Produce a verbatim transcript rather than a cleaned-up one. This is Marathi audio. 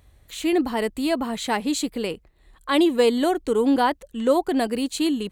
क्षीण भारतीय भाषाही शिकले आणि वेल्लोर तुरुंगात लोकनगरीची लिपी